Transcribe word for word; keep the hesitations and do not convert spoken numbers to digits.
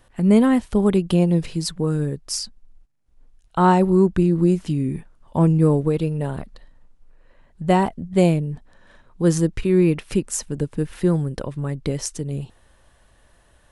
And then I thought again of his words, "I will be with you on your wedding night." That then was the period fixed for the fulfillment of my destiny.